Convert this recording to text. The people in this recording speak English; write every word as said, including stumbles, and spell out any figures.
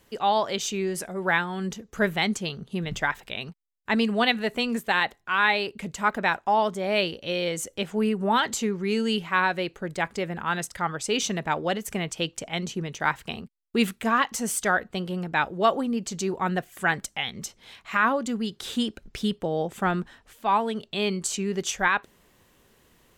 all issues around preventing human trafficking. I mean, one of the things that I could talk about all day is if we want to really have a productive and honest conversation about what it's going to take to end human trafficking, we've got to start thinking about what we need to do on the front end. How do we keep people from falling into the trap?